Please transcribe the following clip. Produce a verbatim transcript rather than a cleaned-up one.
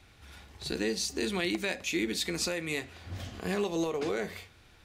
So there's there's my evap tube. It's going to save me a, a hell of a lot of work.